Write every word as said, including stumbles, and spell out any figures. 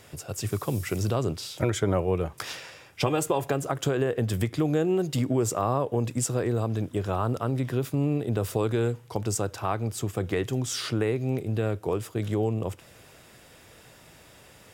Herzlich willkommen, schön, dass Sie da sind. Dankeschön, Herr Rode. Schauen wir erst mal auf ganz aktuelle Entwicklungen. Die U S A und Israel haben den Iran angegriffen. In der Folge kommt es seit Tagen zu Vergeltungsschlägen in der Golfregion. Auf